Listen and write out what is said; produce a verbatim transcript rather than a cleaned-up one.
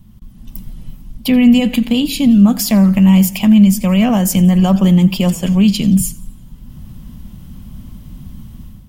During the occupation, Muxtar organized communist guerrillas in the Lublin and Kielce regions.